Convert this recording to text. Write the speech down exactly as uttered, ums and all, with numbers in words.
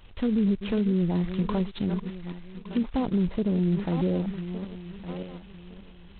Toby had killed me of asking questions. He stopped me fiddling if I did.